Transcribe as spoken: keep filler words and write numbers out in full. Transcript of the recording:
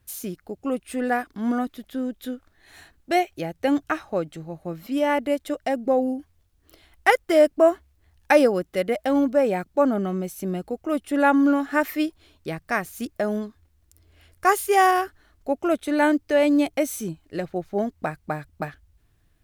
si koklotu la mlɔ tututu be yeate ŋu axɔ dzoxɔxɔ vi aɖe tso egbɔ wu. Etee kpɔ eye wòte ɖe eŋu be yeakpɔ nɔnɔme si me koklotu la mlɔ hafi yeaka asi eŋu. Kasia koklotu la ŋutɔe nye esi le ƒoƒom kpakpakpa.